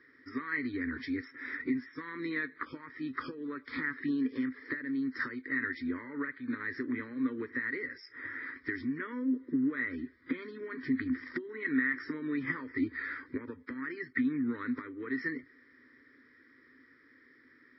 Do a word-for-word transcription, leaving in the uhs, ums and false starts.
anxiety energy. It's insomnia, coffee, cola, caffeine, amphetamine type energy. You all recognize it. We all know what that is. There's no way anyone can be fully and maximally healthy while the body is being run by what is an